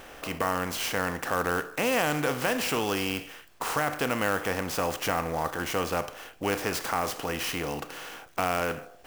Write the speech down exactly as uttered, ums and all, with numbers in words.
Bucky Barnes, Sharon Carter, and eventually Captain America himself, John Walker, shows up with his cosplay shield. Uh,